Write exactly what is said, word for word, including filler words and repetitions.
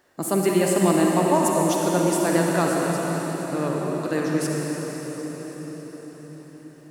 На самом деле я сама на это попалась, потому что когда мне стали отказывать, когда я уже искала